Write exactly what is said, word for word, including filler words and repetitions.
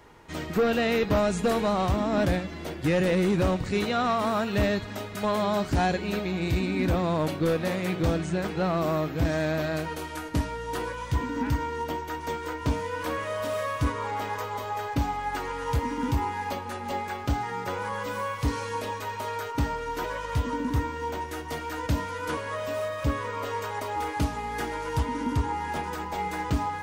گلی باز دوباره گریدم خیالت ما خرئی میرم گلی گل زنداغه